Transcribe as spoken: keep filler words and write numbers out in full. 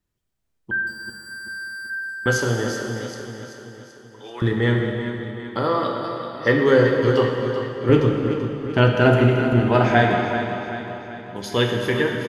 مثلا يا قول مية. اه حلوة. رضا. رضا. تلات آلاف جنيه ولا حاجة. وصلت الفكرة.